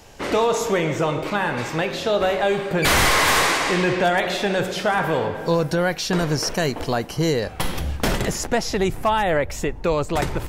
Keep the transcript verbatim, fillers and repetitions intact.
Door swings on clams, make sure they open in the direction of travel. Or direction of escape, like here. Especially fire exit doors like the